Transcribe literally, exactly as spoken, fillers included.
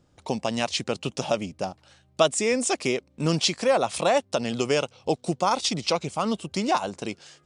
accompagnarci per tutta la vita. Pazienza che non ci crea la fretta nel dover occuparci di ciò che fanno tutti gli altri,